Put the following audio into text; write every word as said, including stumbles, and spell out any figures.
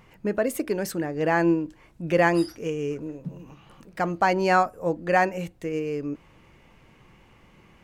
Me parece que no es una gran, gran eh, campaña o gran... este